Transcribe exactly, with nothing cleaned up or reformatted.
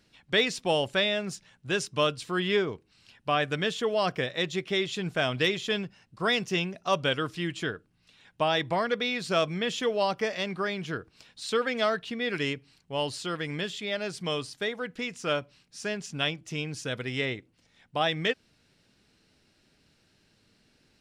Baseball fans, this bud's for you. By the Mishawaka Education Foundation, granting a better future. By Barnaby's of Mishawaka and Granger, serving our community while serving Michiana's most favorite pizza since nineteen seventy-eight. By Mid